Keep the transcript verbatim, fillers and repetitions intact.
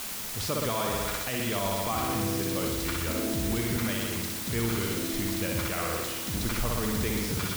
What's up guys, A D R back in the Cinephoto studio. We're going to be making Feel Good Two Step Garage. We're covering things such as